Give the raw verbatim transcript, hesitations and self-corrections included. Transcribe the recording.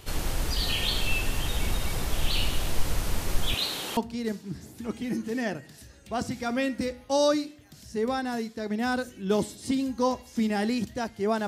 No quieren, no quieren tener. Básicamente, hoy se van a determinar los cinco finalistas que van a